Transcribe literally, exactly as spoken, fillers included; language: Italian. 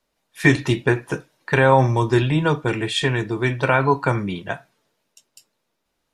Phil Tippett creò un modellino per le scene dove il drago cammina.